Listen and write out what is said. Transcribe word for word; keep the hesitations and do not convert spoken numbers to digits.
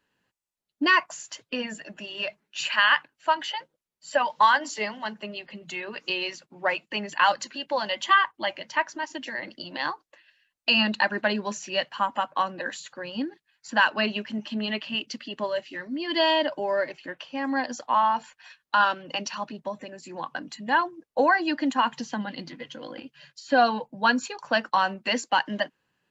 Next is the chat function. So on Zoom, one thing you can do is write things out to people in a chat, like a text message or an email, and everybody will see it pop up on their screen. So that way you can communicate to people if you're muted or if your camera is off, um, and tell people things you want them to know, or you can talk to someone individually. So once you click on this button that